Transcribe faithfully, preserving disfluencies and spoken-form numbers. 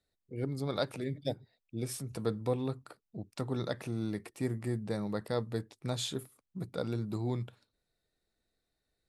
غير نظام الاكل، انت لسه انت بتبلك وبتاكل الاكل كتير جدا، وبعد كده بتتنشف، بتقلل دهون.